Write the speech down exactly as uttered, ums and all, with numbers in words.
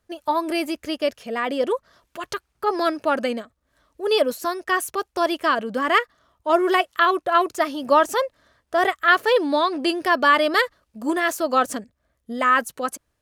नि अङ्ग्रेजी क्रिकेट खेलाडीहरू पटक्क मन पर्दैन। उनीहरू शङ्कास्पद तरिकाहरूद्वारा अरूलाई आउट आउट चाहिँ गर्छन् तर आफै मङ्कडिङका बारेमा गुनासो गर्छन्। लाज पछ